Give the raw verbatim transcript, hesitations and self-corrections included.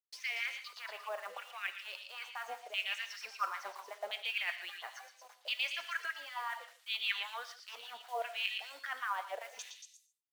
Ustedes y que recuerden por favor que estas entregas de estos informes son completamente gratuitas. En esta oportunidad tenemos el informe Un Carnaval de Resistencia.